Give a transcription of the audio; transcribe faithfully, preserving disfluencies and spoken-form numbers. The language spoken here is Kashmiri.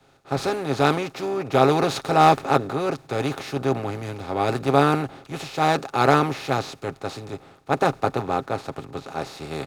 حسن نظامی جالورس خلاف اک غیر تٲریٖخ شدہ مہمہِ ہُنٛد حوالہٕ دِوان یُس شاید آرام شاہس پٮ۪ٹھ تسٕنٛدِ فتح پتہٕ واقع سپٕزمٕژ آسہِ ہے